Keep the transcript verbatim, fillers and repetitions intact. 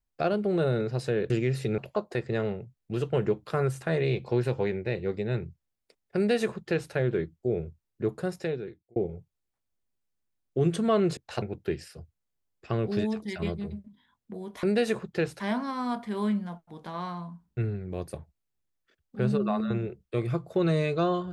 다른 동네는 사실 즐길 수 있는 똑같아. 그냥 무조건 료칸 스타일이 거기서 거긴데 여기는 현대식 호텔 스타일도 있고 료칸 스타일도 있고 온천만 단 곳도 있어. 방을 굳이 오, 잡지 되게 않아도. 뭐 다, 현대식 호텔 스타일. 다양화되어 있나 보다. 음, 맞아. 그래서 오, 나는 여기 하코네가